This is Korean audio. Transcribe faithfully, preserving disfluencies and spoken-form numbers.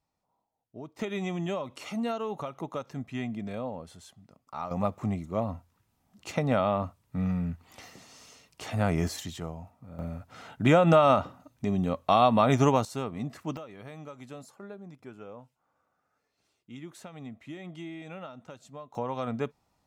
오태리님은요, 케냐로 갈 것 같은 비행기네요. 하셨습니다. 아, 음악 분위기가 케냐, 음, 케냐 예술이죠. 에. 리안나님은요, 아, 많이 들어봤어요. 민트보다 여행 가기 전 설렘이 느껴져요. 이육삼이 님, 비행기는 안 탔지만 걸어가는데